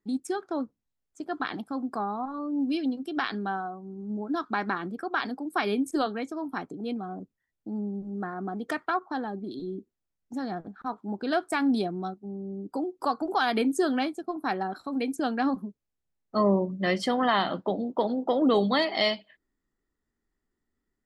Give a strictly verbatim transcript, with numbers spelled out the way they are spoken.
đi trước thôi, chứ các bạn ấy không có, ví dụ những cái bạn mà muốn học bài bản thì các bạn ấy cũng phải đến trường đấy, chứ không phải tự nhiên mà mà mà đi cắt tóc hay là bị sao nhỉ, học một cái lớp trang điểm mà cũng có cũng gọi là đến trường đấy, chứ không phải là không đến trường đâu. Ừ, nói chung là cũng cũng cũng đúng ấy. Ê,